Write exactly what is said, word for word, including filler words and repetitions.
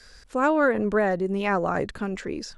Flour and bread in the Allied countries.